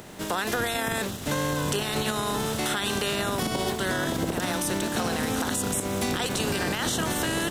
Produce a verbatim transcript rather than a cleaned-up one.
Bondurant, Daniel, Pinedale, Boulder, and I also do culinary classes. I do international food.